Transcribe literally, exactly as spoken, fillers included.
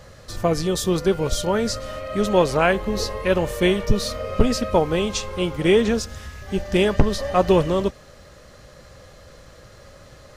faziam suas devoções e os mosaicos eram feitos principalmente em igrejas e templos, adornando